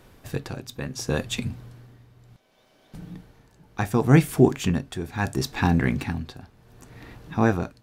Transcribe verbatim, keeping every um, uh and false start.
effort I'd spent searching. I felt very fortunate to have had this panda encounter. However,